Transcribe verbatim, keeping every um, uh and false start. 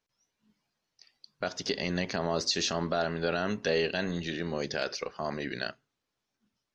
وقتی که عینکمو از چشام برمیدارم دقیقاً اینجوری محیط اطرافمو میبینم